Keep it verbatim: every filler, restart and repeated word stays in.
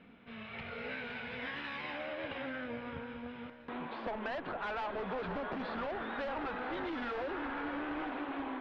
cent mètres, à l'arbre gauche, bon plus long, ferme, six mille long.